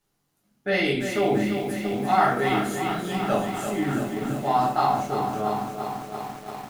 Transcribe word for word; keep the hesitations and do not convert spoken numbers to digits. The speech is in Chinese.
被授予从二位随一等旭日红花大绶章。